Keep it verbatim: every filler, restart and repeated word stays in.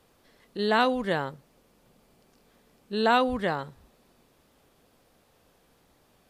Laura, Laura.